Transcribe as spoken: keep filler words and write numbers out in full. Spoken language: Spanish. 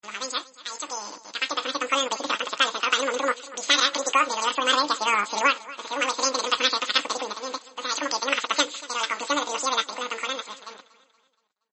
Los Avengers ha dicho que capaz que el personaje de Tom Holland en principio se bastante sexual, sobre todo para un momento como bisagra, crítico del universo de Marvel que ha sido Civil War. Entonces sería un Marvel excelente, de un personaje de sacar su película independiente. Entonces es como que tenemos aceptación, pero la conclusión de la trilogía de las películas de Tom Holland no se